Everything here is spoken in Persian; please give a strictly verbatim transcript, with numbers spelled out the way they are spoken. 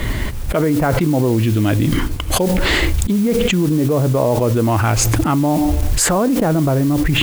و به این ترتیب ما به وجود اومدیم. خب این یک جور نگاه به آغاز ما هست، اما سوالی که الان برای ما پیش